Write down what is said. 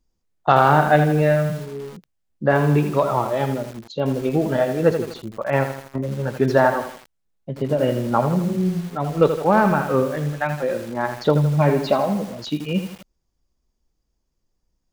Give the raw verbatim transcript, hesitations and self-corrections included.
À, anh ờ, đang định gọi hỏi em là xem mấy cái vụ này, anh nghĩ là chỉ, chỉ có em nên là chuyên gia thôi. Anh thấy dạo này nóng nóng lực quá mà ở anh đang phải ở nhà trông hai đứa cháu của chị ấy.